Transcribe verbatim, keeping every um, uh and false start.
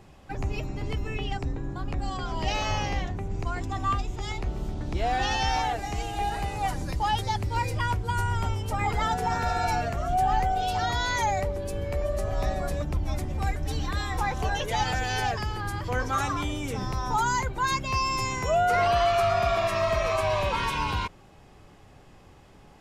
For safe delivery of Mommy ko. Yes! For the license. Yes! Yes! For the for love life. For love life. For P R. For P R. For citizenship. For money. For money.